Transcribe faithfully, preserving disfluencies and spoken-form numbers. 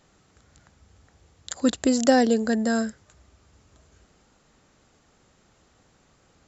хоть пизда ли года